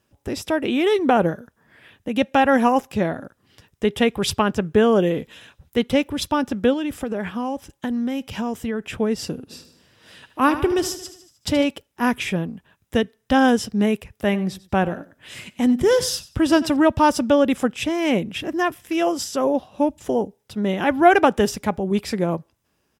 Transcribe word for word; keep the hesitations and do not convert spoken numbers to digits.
They start eating better. They get better health care. They take responsibility. They take responsibility for their health and make healthier choices. Optimists take action that does make things better. And this presents a real possibility for change. And that feels so hopeful to me. I wrote about this a couple weeks ago